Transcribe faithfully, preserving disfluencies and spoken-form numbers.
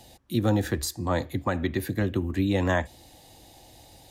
even if it's my, it might be difficult to reenact